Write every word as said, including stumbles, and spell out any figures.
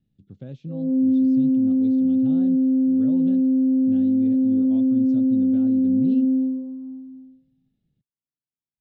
You're professional, you're succinct, you're not wasting my time, you're relevant. Now you, you're offering something of value to me.